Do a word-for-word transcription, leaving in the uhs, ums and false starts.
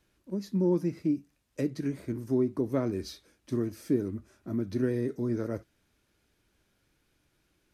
Oes modd i chi edrych yn fwy gofalus drwy'r ffilm am y dre oedd yr